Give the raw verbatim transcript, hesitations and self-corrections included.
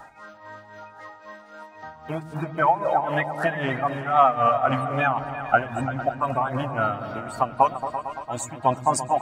Donc ces différents ont extrait les granulats aluvionnaires à l'important grand ligne de huit cents tonnes. Ensuite on transporte